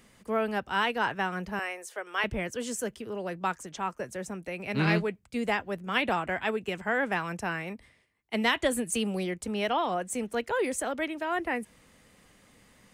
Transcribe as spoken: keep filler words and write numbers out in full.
growing up, I got Valentine's from my parents. It was just a cute little like box of chocolates or something. And mm-hmm. I would do that with my daughter. I would give her a Valentine. And that doesn't seem weird to me at all. It seems like, oh, you're celebrating Valentine's.